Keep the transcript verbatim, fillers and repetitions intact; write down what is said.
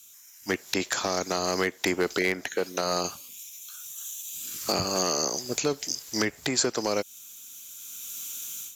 मिट्टी खाना, मिट्टी पे पेंट करना, आ, मतलब मिट्टी से तुम्हारा